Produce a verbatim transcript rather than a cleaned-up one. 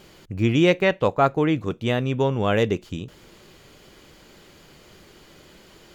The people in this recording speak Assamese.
গিৰিয়েকে টকা কড়ি ঘটি আনিব নোৱাৰে দেখি